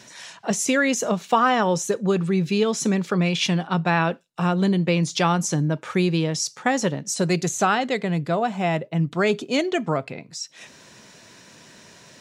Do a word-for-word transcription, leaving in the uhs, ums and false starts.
a series of files that would reveal some information about uh, Lyndon Baines Johnson, the previous president. So they decide they're going to go ahead and break into Brookings.